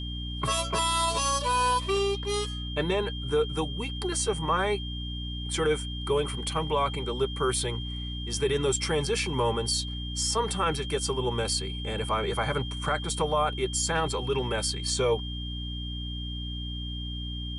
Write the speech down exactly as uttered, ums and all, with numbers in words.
And then the, the weakness of my sort of going from tongue blocking to lip pursing is that in those transition moments, sometimes it gets a little messy. And if I, if I haven't practiced a lot, it sounds a little messy. So